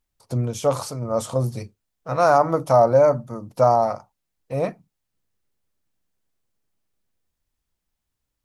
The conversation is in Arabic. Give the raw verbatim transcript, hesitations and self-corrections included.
كنت من الشخص من الاشخاص دي. انا يا عم بتاع لعب بتاع ايه.